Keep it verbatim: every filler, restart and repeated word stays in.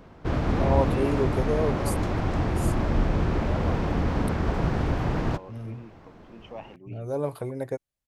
هو طويل وكده بس. اه هو مم. طويل، هو طويل شوية ما حلوين. ده اللي مخلينا كده.